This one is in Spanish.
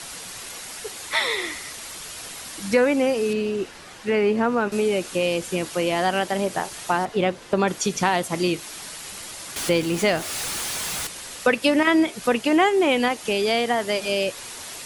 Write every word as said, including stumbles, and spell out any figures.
Yo vine y le dije a mami de que si me podía dar la tarjeta para ir a tomar chicha al salir del liceo. Porque una, ne- porque una nena que ella era de